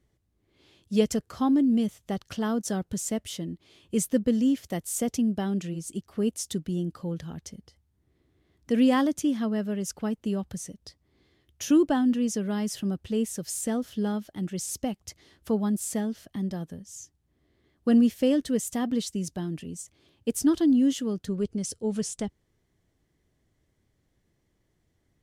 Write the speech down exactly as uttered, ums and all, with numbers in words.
Yet a common myth that clouds our perception is the belief that setting boundaries equates to being cold-hearted. The reality, however, is quite the opposite. True boundaries arise from a place of self-love and respect for oneself and others. When we fail to establish these boundaries, it's not unusual to witness overstep